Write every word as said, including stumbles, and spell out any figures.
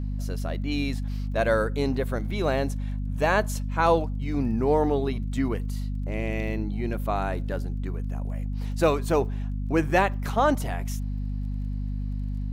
S I Ds that are in different V LANs. That's how you normally do it, and UniFi doesn't do it that way. So, so with that context,